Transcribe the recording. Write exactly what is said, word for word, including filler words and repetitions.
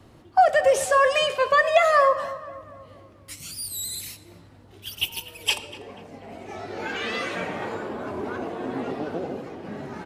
Oh, dit is so lief van jou.